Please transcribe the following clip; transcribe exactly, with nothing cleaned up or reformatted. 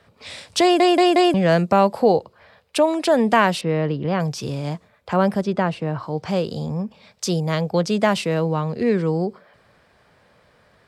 这一类人包括中正大学李亮杰、台湾科技大学侯佩莹、济南国际大学王玉如。